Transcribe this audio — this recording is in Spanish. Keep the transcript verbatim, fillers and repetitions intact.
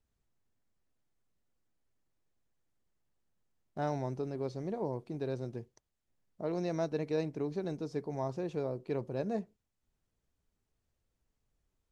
Ah, un montón de cosas. Mira vos, qué interesante. Algún día me va a tener que dar introducción, entonces, ¿cómo hacer? Yo quiero aprender.